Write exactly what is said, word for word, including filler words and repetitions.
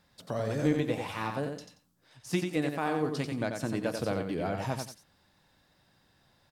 That's probably like maybe they haven't. See, and if I were taking back Sunday, that's what I would do. I would have